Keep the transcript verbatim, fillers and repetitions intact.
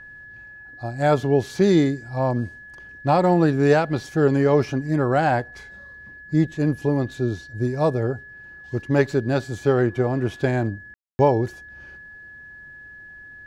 Uh, as we'll see, um, not only do the atmosphere and the ocean interact, each influences the other, which makes it necessary to understand both.